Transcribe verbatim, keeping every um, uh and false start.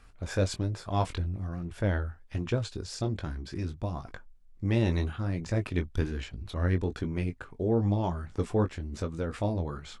Assessments often are unfair, and justice sometimes is bought. Men in high executive positions are able to make or mar the fortunes of their followers.